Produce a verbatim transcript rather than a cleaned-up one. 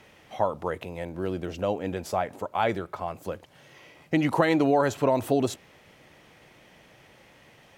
heartbreaking, and really there's no end in sight for either conflict. In Ukraine, the war has put on full display